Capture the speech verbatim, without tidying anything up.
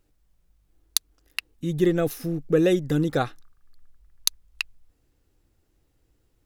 Igirina fu kpɛlɛ idanika.